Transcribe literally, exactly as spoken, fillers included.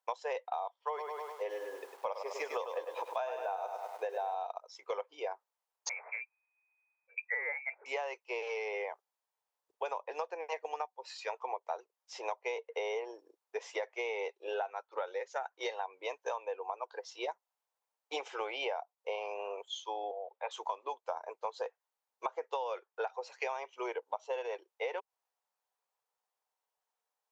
no sé, a Freud, el, por así decirlo, el papá de la, de la psicología, decía de que, bueno, él no tenía como una posición como tal, sino que él decía que la naturaleza y el ambiente donde el humano crecía influía en su, en su conducta. Entonces, más que todo, las cosas que van a influir va a ser el héroe